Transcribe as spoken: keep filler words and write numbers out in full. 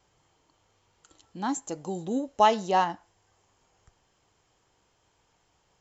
настя глупая